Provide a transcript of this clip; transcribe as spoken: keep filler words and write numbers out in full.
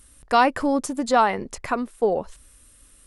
Guy called to the giant to come forth.